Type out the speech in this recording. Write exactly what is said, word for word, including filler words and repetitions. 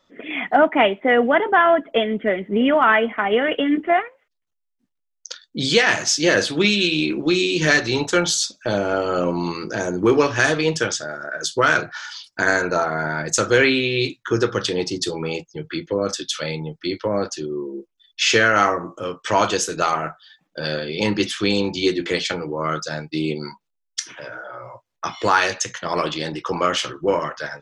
Okay, so what about interns? Do you hire interns? Yes, yes, we we had interns, um, and we will have interns uh, as well. And uh, it's a very good opportunity to meet new people, to train new people, to share our uh, projects that are uh, in between the education world and the uh, applied technology and the commercial world. And